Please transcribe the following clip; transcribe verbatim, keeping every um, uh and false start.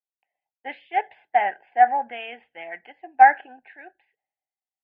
The ship spent several days there disembarking troops